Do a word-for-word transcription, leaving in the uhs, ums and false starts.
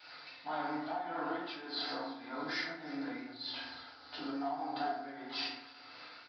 My entire riches from the ocean in the east to the mountain ridge